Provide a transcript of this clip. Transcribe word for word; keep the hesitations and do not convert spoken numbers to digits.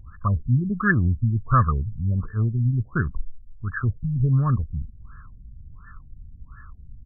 By few degrees he recovered and went early in the fruit, which received him wonderfully.